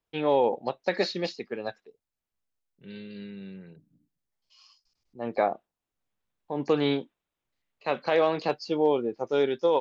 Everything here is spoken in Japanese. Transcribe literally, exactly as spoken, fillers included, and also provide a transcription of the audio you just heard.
品を全く示してくれなくて。うーん。なんか、本当に、キャ会話のキャッチボールで例えると、